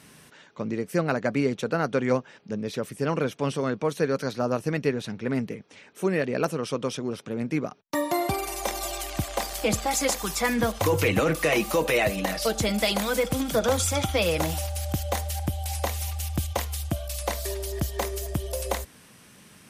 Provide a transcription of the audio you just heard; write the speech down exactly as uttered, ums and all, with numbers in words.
con dirección a la capilla y tanatorio, donde se oficiará un responso con el posterior traslado al cementerio San Clemente. Funeraria Lázaro Soto, Seguros Preventiva. Estás escuchando COPE Lorca y COPE Águilas. ochenta y nueve punto dos F M.